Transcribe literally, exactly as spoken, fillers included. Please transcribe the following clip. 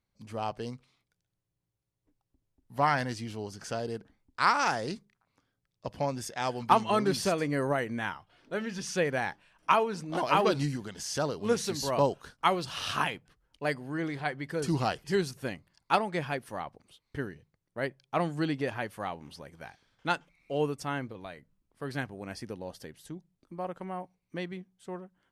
dropping. Ryan, as usual, was excited. I, upon this album being I'm released, underselling it right now. Let me just say that. I was not. Oh, I was, knew you were going to sell it when listen, you bro, spoke. I was hype, like really hype because too hyped. Here's the thing: I don't get hyped for albums. Period. Right? I don't really get hyped for albums like that. Not all the time, but like, for example, when I see the Lost Tapes two about to come out, maybe sort of,